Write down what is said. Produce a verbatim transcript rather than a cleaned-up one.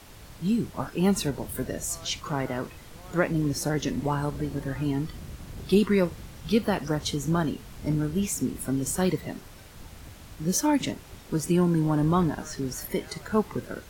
"You are answerable for this," she cried out, threatening the sergeant wildly with her hand. "Gabriel, give that wretch his money, and release me from the sight of him." The sergeant was the only one among us who was fit to cope with her,